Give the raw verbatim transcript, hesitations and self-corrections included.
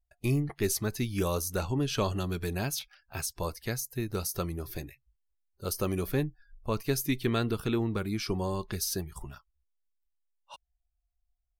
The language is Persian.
این قسمت یازدهم شاهنامه به نثر از پادکست داستامینوفنه. داستامینوفن پادکستی که من داخل اون برای شما قصه میخونم.